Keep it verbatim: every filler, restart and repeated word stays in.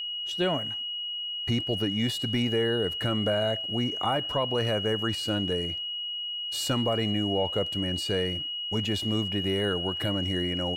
What's doing? People that used to be there have come back. We, I probably have every Sunday somebody new walk up to me and say, we just moved to the area. We're coming here. You know,